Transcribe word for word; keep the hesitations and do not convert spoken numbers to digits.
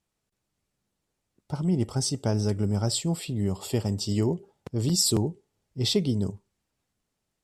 Parmi les principales agglomérations figurent Ferentiyō, Wisso et Chegino.